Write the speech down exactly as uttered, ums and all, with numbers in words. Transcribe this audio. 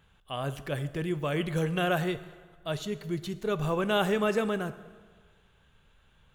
आज काहीतरी वाईट घडणार आहे अशी एक विचित्र भावना आहे माझ्या मनात.